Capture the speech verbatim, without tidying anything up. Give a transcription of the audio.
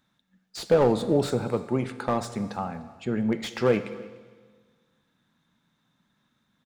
Spells also have a brief casting time, during which Drake